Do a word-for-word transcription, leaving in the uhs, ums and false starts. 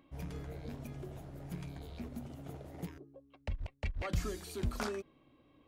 My tricks are clean.